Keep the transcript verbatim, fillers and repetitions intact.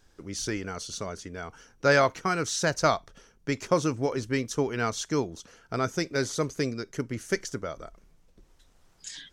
that we see in our society now. They are kind of set up because of what is being taught in our schools. And I think there's something that could be fixed about that.